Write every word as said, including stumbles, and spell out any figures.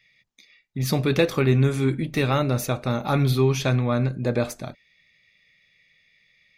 Ils sont peut-être les neveux utérins d'un certain Hamzo, chanoine d'Halberstadt.